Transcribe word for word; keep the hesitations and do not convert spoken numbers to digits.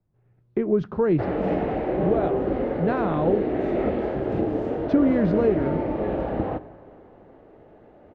It was crazy. Well, now, two years later,